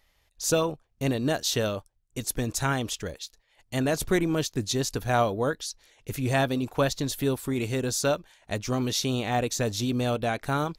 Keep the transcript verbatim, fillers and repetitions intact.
So in a nutshell, it's been time stretched. And that's pretty much the gist of how it works. If you have any questions, feel free to hit us up at drum machine addicts at gmail dot com.